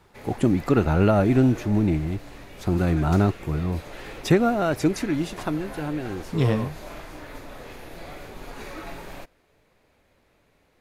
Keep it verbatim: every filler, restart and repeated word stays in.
꼭 좀 이끌어 달라 이런 주문이 상당히 많았고요. 제가 정치를 이십삼 년째 하면서 예.